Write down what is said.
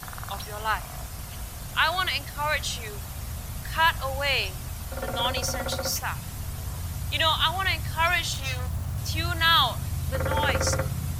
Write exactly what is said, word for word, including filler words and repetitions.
of your life. I want to encourage you, cut away the non-essential stuff. You know, I want to encourage you, tune out the noise